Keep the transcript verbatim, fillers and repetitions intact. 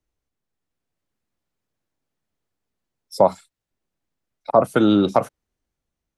صح. حرف الحرف